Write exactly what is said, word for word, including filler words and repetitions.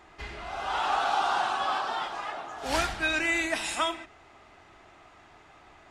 وبريحهم